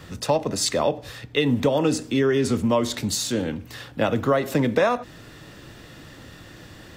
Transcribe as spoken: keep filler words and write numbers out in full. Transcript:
the top of the scalp in Donna's areas of most concern. Now, the great thing about